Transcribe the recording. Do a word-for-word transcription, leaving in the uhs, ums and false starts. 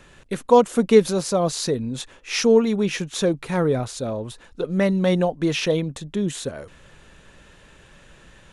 If God forgives us our sins, surely we should so carry ourselves that men may not be ashamed to do so.